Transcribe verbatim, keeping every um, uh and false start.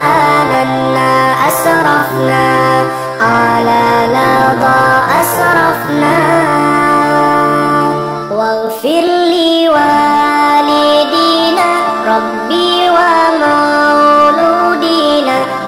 آمنا أسرفنا قال لا ضاع أسرفنا واغفر لي والدينا ربي ومولانا